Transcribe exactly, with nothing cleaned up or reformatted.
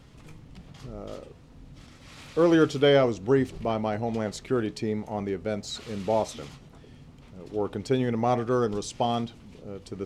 Uh, earlier today, I was briefed by my Homeland Security team on the events in Boston. Uh, we're continuing to monitor and respond uh, to the